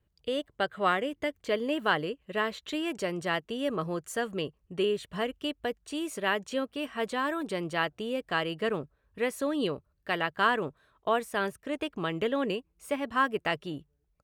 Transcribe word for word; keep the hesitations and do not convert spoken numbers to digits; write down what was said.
एक पखवाड़े तक चलने वाले राष्ट्रीय जनजातीय महोत्सव में देश भर के पच्चीस राज्यों के हजारों जनजातीय कारीगरों, रसोइयों, कलाकारों और सांस्कृतिक मंडलों ने सहभागिता की।